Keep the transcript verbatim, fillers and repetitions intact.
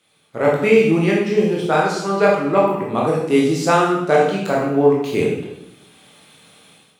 Rugby union چھُ ہندوستانَس منٛز اکھ لۄکُٹ مگر تیزی سان ترقی کرن وول کھیل۔